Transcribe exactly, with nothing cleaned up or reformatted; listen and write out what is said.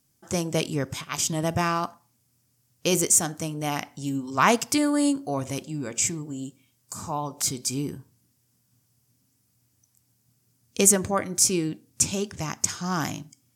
something that you're passionate about? Is it something that you like doing or that you are truly called to do? It's important to take that time